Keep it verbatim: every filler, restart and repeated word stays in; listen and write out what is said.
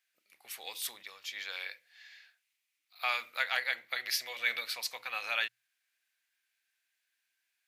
Kufu odsúdil, čiže a ak, ak, ak by si možno niekto chcel Skokana zaradiť,